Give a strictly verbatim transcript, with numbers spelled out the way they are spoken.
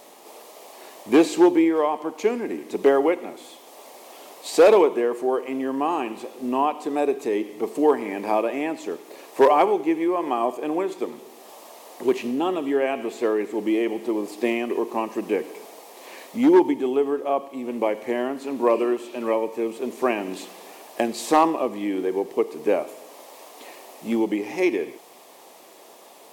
This will be your opportunity to bear witness. Settle it, therefore, in your minds not to meditate beforehand how to answer. For I will give you a mouth and wisdom, which none of your adversaries will be able to withstand or contradict. You will be delivered up even by parents and brothers and relatives and friends, and some of you they will put to death. You will be hated